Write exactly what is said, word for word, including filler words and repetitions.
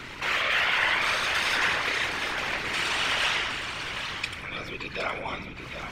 Let's do that one.